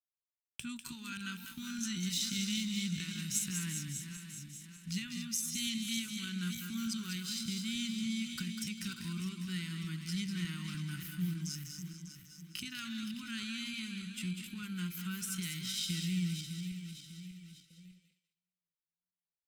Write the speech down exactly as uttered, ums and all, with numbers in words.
Tuko wanafunzi ishirini darasani. James ndiye mwanafunzi wa ishirini katika orodha ya majina ya wanafunzi. Kila muhula yeye huchukua nafasi ya ishirini.